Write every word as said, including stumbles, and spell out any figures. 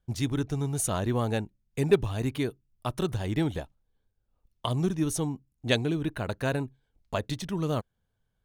കാഞ്ചീപുരത്ത് നിന്ന് സാരി വാങ്ങാൻ എന്റെ ഭാര്യയ്ക്ക് അത്ര ധൈര്യമില്ല. അന്നൊരു ദിവസം ഞങ്ങളെ ഒരു കടക്കാരൻ പറ്റിച്ചിട്ടുള്ളതാ.